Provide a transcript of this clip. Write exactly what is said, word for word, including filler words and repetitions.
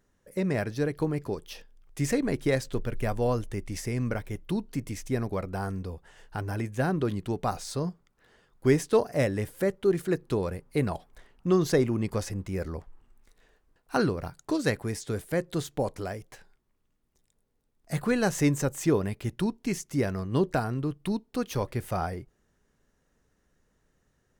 Emergere come coach. Ti sei mai chiesto perché a volte ti sembra che tutti ti stiano guardando, analizzando ogni tuo passo? Questo è l'effetto riflettore e no, non sei l'unico a sentirlo. Allora, cos'è questo effetto spotlight? È quella sensazione che tutti stiano notando tutto ciò che fai.